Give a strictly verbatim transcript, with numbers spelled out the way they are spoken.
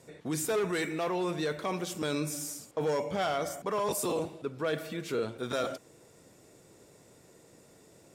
We celebrate not only the accomplishments of our past, but also the bright future that